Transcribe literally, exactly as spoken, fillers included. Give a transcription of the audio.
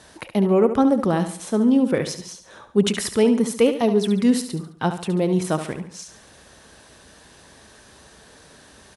and wrote upon the glass some new verses, which explained the state I was reduced to after many sufferings.